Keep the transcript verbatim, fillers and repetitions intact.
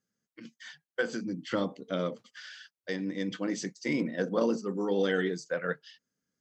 President Trump uh, in, in twenty sixteen, as well as the rural areas that are